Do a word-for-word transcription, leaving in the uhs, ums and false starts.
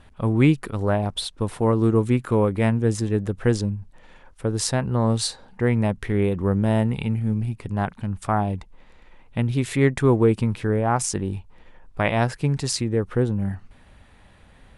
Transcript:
A week elapsed before Ludovico again visited the prison, for the sentinels during that period were men in whom he could not confide, and he feared to awaken curiosity by asking to see their prisoner.